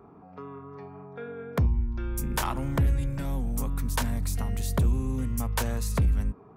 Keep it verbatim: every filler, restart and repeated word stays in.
I don't really know what comes next, I'm just doing my best, even